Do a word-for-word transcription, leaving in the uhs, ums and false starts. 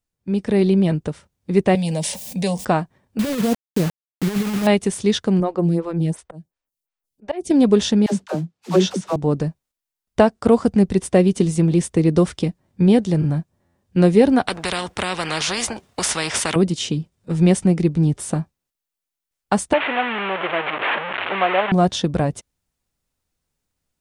микроэлементов, витаминов, белка, да и вообще, вы занимаете слишком много моего места. Дайте мне больше места, больше свободы. Так крохотный представитель землистой рядовки медленно, но верно отбирал право на жизнь у своих сородичей в местной грибнице. «Оставьте нам немного водицы», — умолял младший братик.